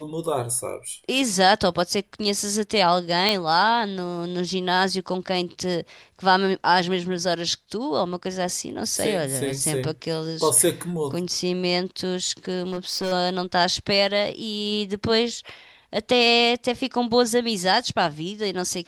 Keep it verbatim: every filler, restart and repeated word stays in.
mudar, sabes? Exato, ou pode ser que conheças até alguém lá no, no ginásio com quem te que vá me- às mesmas horas que tu, ou uma coisa assim, não sei, Sim, olha, é sim, sempre sim. aqueles Pode ser que mude. conhecimentos que uma pessoa não está à espera e depois até, até ficam boas amizades para a vida e não sei o